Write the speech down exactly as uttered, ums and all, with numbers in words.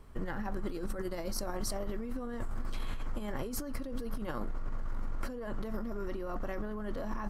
I did not have a video for today, so I decided to refilm it. And I easily could have, like, you know, put a different type of video up, but I really wanted to have